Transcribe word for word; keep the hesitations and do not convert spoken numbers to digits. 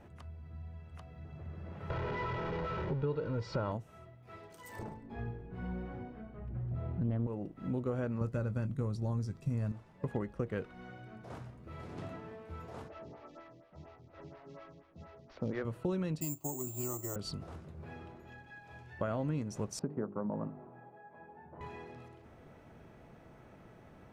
We'll build it in the south. And then we'll we'll go ahead and let that event go as long as it can before we click it. So we have a fully maintained fort with zero garrison. By all means, let's sit here for a moment.